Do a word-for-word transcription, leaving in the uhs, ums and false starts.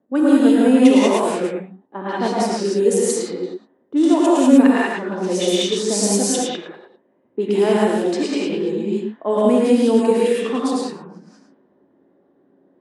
When you have made your offering and attentively listened, do not bring back the conversation to the same subject. Be careful, particularly, of making your gift of consequence.